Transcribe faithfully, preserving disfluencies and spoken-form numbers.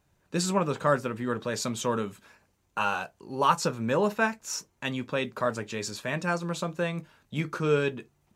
This is one of those cards that if you were to play some sort of uh, lots of mill effects and you played cards like Jace's Phantasm or something, you could